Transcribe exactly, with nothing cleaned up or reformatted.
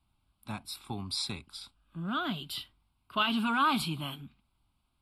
That's Form six. Right. Quite a variety, then.